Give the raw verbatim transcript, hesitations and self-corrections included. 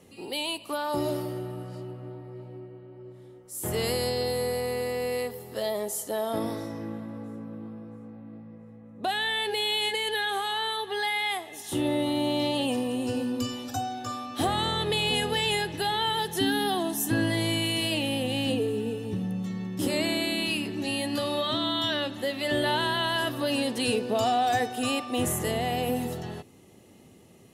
Me close, safe and sound, burning in a hopeless dream. Hold me when you go to sleep. Keep me in the warmth of your love when you depart. Keep me safe.